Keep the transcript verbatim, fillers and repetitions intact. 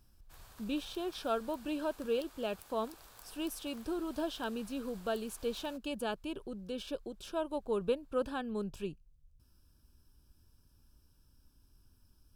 বিশ্বের সর্ববৃহৎ rail platform Shri Siddharudha Swamiji Hubballi স্টেশনকে জাতির উদ্দেশ্যে উৎসর্গ করবেন প্রধানমন্ত্রী।